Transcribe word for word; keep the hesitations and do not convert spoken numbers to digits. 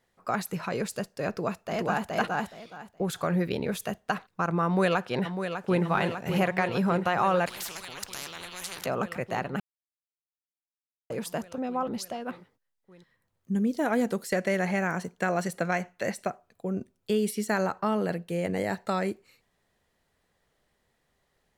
voimakkaasti hajustettuja tuotteita, tuotteita että, että uskon hyvin just, että varmaan muillakin, muillakin kuin vain muillakin, herkän muillakin, ihon tai allergisilla kuluttajilla ne voisi olla kriteerinä hajustettomia valmisteita. No mitä ajatuksia teillä herää sitten tällaisista väitteistä, kun ei sisällä allergeenejä tai